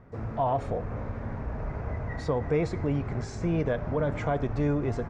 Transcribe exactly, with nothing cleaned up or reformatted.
awful. So basically you can see that what I've tried to do is a